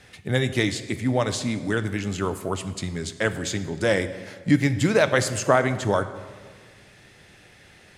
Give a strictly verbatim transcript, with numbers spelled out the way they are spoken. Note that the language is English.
In any case, if you want to see where the Vision Zero Enforcement team is every single day, you can do that by subscribing to our